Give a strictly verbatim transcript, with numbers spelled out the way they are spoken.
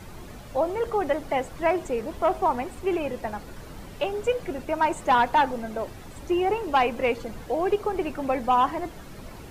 ഒന്നിൽ കൂടുതൽ test drive ചെയ്ത് പെർഫോമൻസ് വിലയിരുത്തണം. എൻജിൻ കൃത്യമായി സ്റ്റാർട്ട് ആകുന്നുണ്ടോ, സ്റ്റിയറിംഗ് വൈബ്രേഷൻ, ഓടിക്കൊണ്ടിരിക്കുമ്പോൾ വാഹന